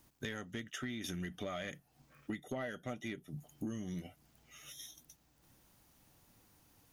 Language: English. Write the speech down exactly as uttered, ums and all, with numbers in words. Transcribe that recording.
They are big trees and reply, require plenty of room.